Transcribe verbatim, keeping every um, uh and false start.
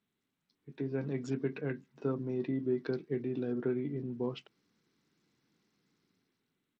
It is an exhibit at the Mary Baker Eddy Library in Boston.